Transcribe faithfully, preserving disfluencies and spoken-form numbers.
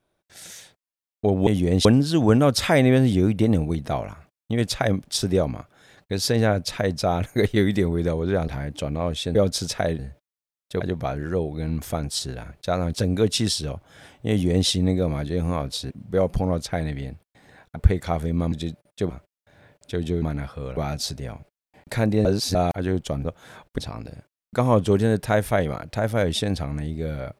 我闻原闻是闻到菜那边是有一点点味道啦，因为菜吃掉嘛，可是剩下的菜渣那个有一点味道，我就想台转到现在不要吃菜的，就就把肉跟饭吃啦，加上整个起司哦，因为圆形那个嘛，觉得很好吃，不要碰到菜那边，配咖啡慢慢就就就就慢慢喝了，把它吃掉。看电视啊，他就转到不长的。刚好昨天的 Thai Fight 嘛 ，Thai Fight 有现场的一个